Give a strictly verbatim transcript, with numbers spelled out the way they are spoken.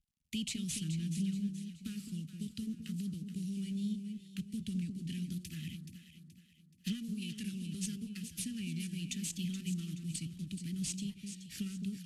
Týčil sa nad ňou, páchol potom a vodou po holení a potom ju udrel do tváre. Hlavu jej trhlo dozadu a v celej ľavej časti hlavy mala pocit otupenosti, chladu